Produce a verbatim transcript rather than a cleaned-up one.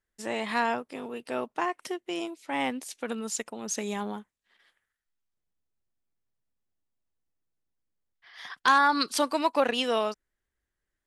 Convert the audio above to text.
Dice, How can we go back to being friends? Pero no sé cómo se llama. Am, son como corridos.